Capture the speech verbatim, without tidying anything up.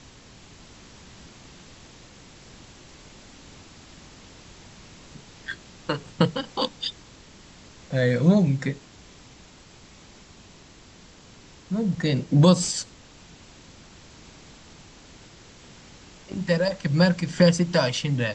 ايوه ممكن. ممكن بص، انت راكب مركب فيها ستة وعشرين راكب.